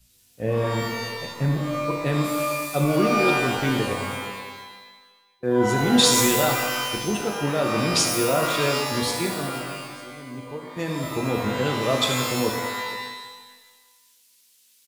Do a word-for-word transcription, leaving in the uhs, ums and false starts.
הם אמורים להיות בולטים לגמרי. זה מין שזירה, בפירוש בכולה זה מין שזירה של נושאים מכל מיני מקומות, מערב רב של מקומות.